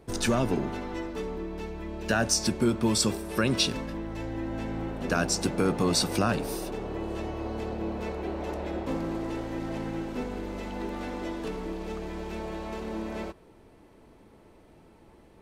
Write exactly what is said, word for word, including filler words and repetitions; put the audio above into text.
Travel. That's the purpose of friendship. That's the purpose of life.